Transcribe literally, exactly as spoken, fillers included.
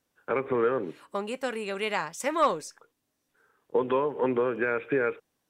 Arratsaldeon. Ongi etorri geurera, zemoz? Ondo, ondo, ja, aztiaz.